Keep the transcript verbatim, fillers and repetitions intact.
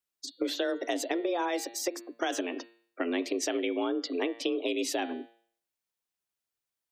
who served as M B I's sixth president from nineteen seventy-one to nineteen eighty-seven.